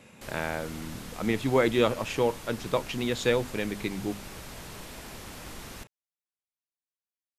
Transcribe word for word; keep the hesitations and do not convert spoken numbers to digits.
Um, I mean, if you want to do a, a short introduction of yourself, and then we can go